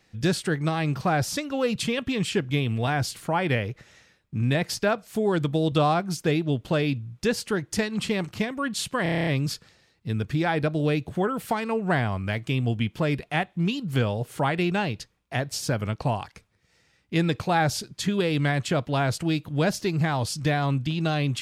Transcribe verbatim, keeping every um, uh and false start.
District nine Class Single A Championship game last Friday. Next up for the Bulldogs, they will play District ten champ Cambridge Springs in the P I A A quarterfinal round. That game will be played at Meadville Friday night at seven o'clock. In the Class two A matchup last week, Westinghouse down D nine